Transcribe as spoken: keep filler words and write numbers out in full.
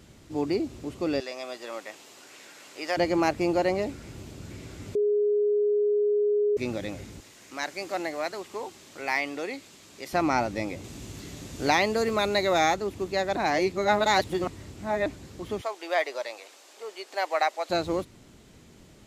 Body उसको ले लेंगे मेजरमेंट, इधर आके मार्किंग करेंगे मार्किंग करेंगे मार्किंग करने के बाद उसको लाइन डोरी ऐसा मार देंगे। लाइन डोरी मारने के बाद उसको क्या करना है, उसको सब डिवाइड करेंगे, जो जितना बड़ा पचास हो